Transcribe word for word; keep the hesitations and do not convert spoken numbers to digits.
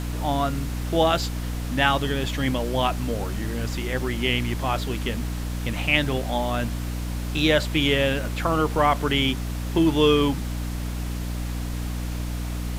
on Plus, now they're going to stream a lot more. You're going to see every game you possibly can can handle on E S P N, a Turner property, Hulu,